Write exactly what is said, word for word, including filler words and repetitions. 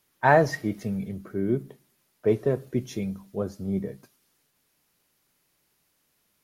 As heating improved, better pitching was needed.